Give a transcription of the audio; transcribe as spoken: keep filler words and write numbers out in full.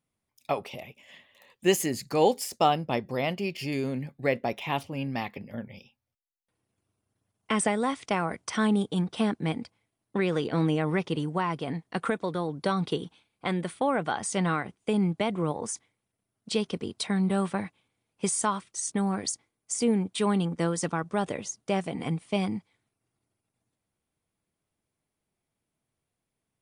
Okay. This is Gold Spun by Brandy June, read by Kathleen McInerney. As I left our tiny encampment, really only a rickety wagon, a crippled old donkey, and the four of us in our thin bedrolls, Jacoby turned over, his soft snores soon joining those of our brothers, Devin and Finn.